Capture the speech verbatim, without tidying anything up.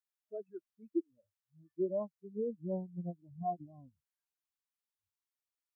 Pleasure speaking with you. Good afternoon, gentlemen of the hard line.